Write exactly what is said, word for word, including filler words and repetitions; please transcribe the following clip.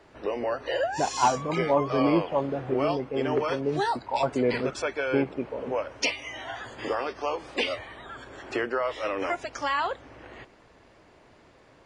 A little more. The album Good. was released uh, from the heavy well, metal you know independent well, record label. It looks like a, what? Garlic clove? No. Teardrop? I don't know. Perfect Cloud?